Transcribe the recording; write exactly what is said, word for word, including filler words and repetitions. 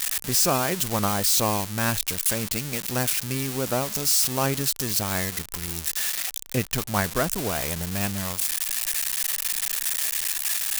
Besides, when I saw Master fainting, it left me without the slightest desire to breathe. It took my breath away in a manner of